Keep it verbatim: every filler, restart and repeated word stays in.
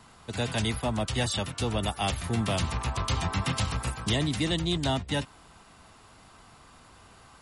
Ka kanefa mampiasa fitaovana arifomba. Ny any ivelany nampiasa